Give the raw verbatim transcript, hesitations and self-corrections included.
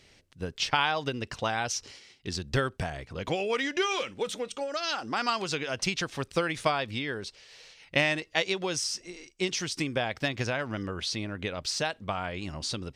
The child in the class is a dirtbag. Like, well, what are you doing? What's what's going on? My mom was a, a teacher for thirty-five years. And it was interesting back then because I remember seeing her get upset by, you know, some of the